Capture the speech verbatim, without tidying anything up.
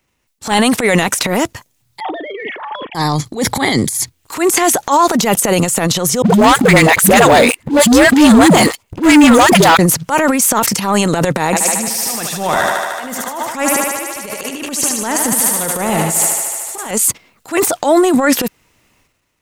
Planning for your next trip? Well, with Quince. Quince has all the jet-setting essentials you'll want for your next getaway, like European linen, premium luggage options, buttery soft Italian leather bags, and so much more. And it's all priced at fifty to eighty percent less than similar brands. Plus, Quince only works with